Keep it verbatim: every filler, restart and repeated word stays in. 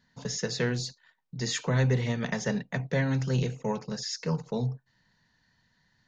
Assessors described him as an "apparently effortless, skillful"